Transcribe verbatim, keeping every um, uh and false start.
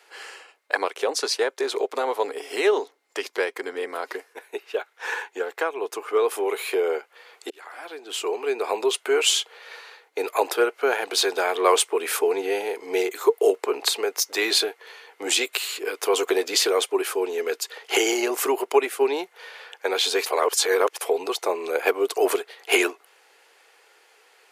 En Mark Janssens, jij hebt deze opname van heel dichtbij kunnen meemaken. Ja, ja Carlo, toch wel vorig uh, jaar in de zomer in de handelsbeurs in Antwerpen hebben ze daar Laus Polyphoniae mee geopend met deze muziek. Het was ook een editie Laus Polyphoniae met heel vroege polyfonie. En als je zegt van oud zijn honderd, dan uh, hebben we het over heel